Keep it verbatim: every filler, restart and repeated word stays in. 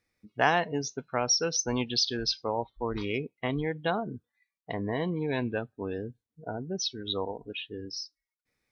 that is the process. Then you just do this for all forty-eight and you're done. And then you end up with uh, this result, which is